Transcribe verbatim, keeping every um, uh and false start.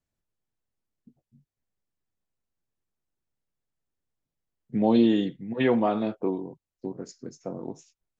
Muy, muy humana tu, tu respuesta, me gusta.